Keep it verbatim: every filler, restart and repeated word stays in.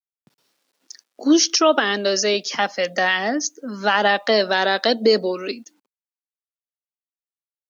گوشت را به اندازه کف دست ورقه ورقه ببرید.